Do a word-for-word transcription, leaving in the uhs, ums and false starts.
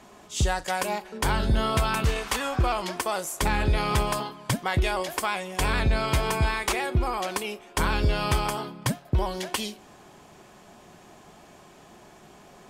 Shakara, I know I live you bumpers, I know. My girl fine, I know. I get money, I know. Monkey.